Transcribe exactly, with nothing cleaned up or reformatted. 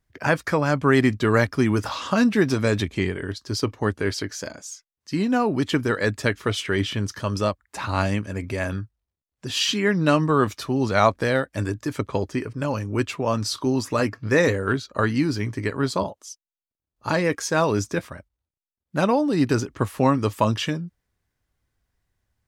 I've collaborated directly with hundreds of educators to support their success. Do you know which of their EdTech frustrations comes up time and again? The sheer number of tools out there and the difficulty of knowing which ones schools like theirs are using to get results. I X L is different. Not only does it perform the function